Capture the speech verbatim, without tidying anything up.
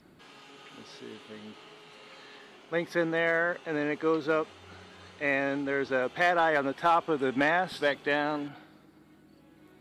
Let's see if I can... Links in there, and then it goes up, and there's a pad eye on the top of the mast. Back down.